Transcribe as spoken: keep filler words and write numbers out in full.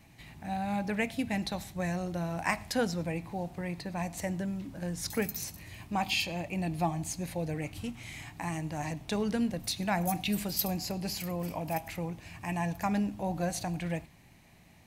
Uh, the recce went off well. The actors were very cooperative. I had sent them uh, scripts much uh, in advance before the recce, and I had told them that, you know, I want you for so-and-so this role or that role, and I'll come in August, I'm going to rec